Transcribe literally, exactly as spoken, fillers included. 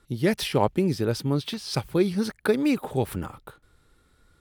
یتھ شاپنگ ضلعس منٛز چھ صفٲیی ہنٛز کمی خوفناک۔